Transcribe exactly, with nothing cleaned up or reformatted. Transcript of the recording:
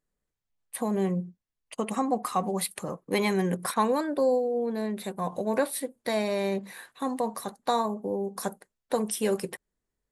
저는, 저도 한번 가보고 싶어요. 왜냐면 강원도는 제가 어렸을 때 한번 갔다 오고 갔던 기억이